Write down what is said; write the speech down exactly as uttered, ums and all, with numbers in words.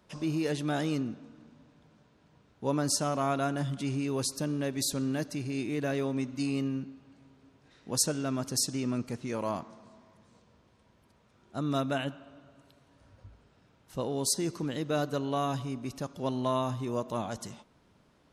به أجمعين ومن سار على نهجه واستنى بسنته إلى يوم الدين وسلم تسليما كثيرا. أما بعد، فأوصيكم عباد الله بتقوى الله وطاعته،